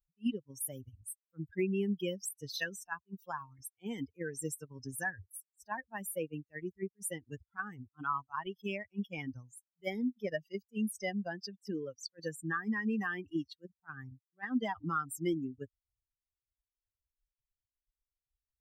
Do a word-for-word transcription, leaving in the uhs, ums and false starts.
Beautiful savings, from premium gifts to show-stopping flowers and irresistible desserts. Start by saving thirty-three percent with Prime on all body care and candles. Then get a fifteen-stem bunch of tulips for just nine ninety-nine each with Prime. Round out Mom's menu with